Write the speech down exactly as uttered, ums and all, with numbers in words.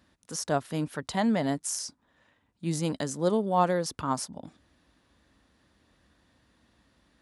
the stuffing for ten minutes using as little water as possible.